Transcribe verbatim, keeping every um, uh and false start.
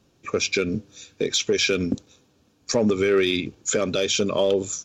Christian expression from the very foundation of